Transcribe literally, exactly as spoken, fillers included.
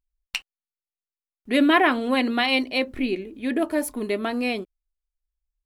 Dwe mar ang'wen, ma en April, yudo ka skunde mang'eny